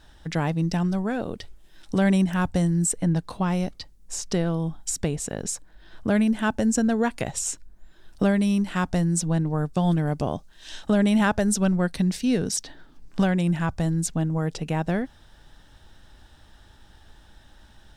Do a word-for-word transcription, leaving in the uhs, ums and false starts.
driving down the road. Learning happens in the quiet, still spaces. Learning happens in the ruckus. Learning happens when we're vulnerable. Learning happens when we're confused. Learning happens when we're together.